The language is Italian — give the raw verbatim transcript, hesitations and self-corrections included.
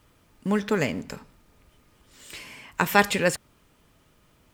molto lento a farcela